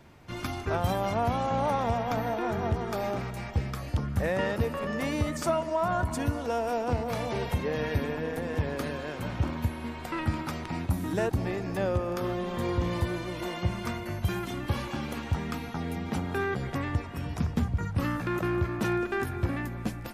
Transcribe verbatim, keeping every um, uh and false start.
Ah, and if you need someone to love, yeah, let me know.